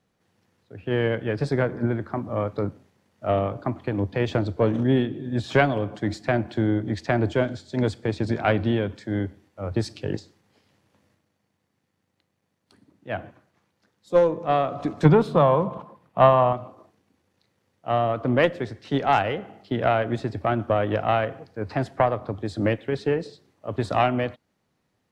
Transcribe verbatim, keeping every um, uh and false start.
So here, yeah, this is a little com uh, the uh, complicated notations, but we, it's general to extend to extend the single species idea to uh, this case. Yeah. So uh, to, to do so, uh, uh, the matrix Ti, Ti, which is defined by yeah, I, the tensor product of these matrices of this R matrix.